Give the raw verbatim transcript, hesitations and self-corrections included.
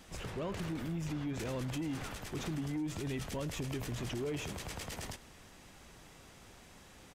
It's relatively easy to use L M G, which can be used in a bunch of different situations.